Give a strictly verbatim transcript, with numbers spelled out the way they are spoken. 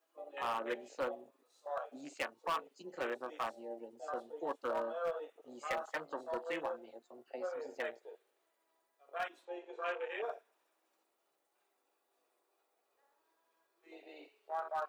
啊人生理想化，尽可能的把你的人生过得你想象中的最完美的状态，是不是这样子？